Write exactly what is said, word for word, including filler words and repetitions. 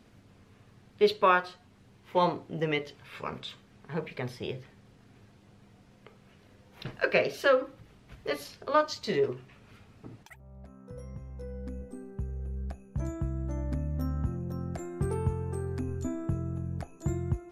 this part from the mid front. I hope you can see it. Okay, so that's a lot to do.